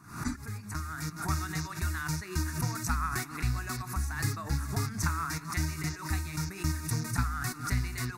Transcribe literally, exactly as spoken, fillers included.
Three times, cuando en Evo yo nací. Four times, griego loco fue salvo. One time, Jenny de Luca y en mí. Two times, Jenny de Luca.